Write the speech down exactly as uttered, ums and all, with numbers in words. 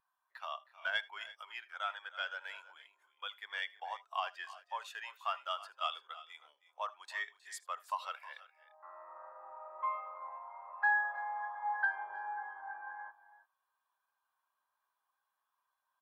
मैं कोई अमीर घराने में पैदा नहीं हुई, बल्कि मैं एक बहुत आजिज और शरीफ खानदान से ताल्लुक रखती हूँ और मुझे इस पर फख्र है।